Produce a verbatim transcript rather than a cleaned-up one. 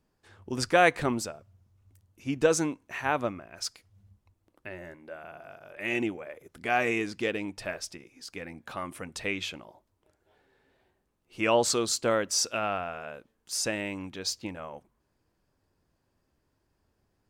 Well, this guy comes up. He doesn't have a mask. And uh, anyway, the guy is getting testy. He's getting confrontational. He also starts uh, saying just, you know,